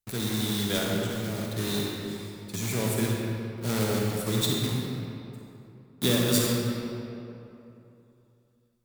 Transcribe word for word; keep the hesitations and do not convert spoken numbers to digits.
i verden, og det, det synes jeg var fedt øh, for en tid. Ja, altså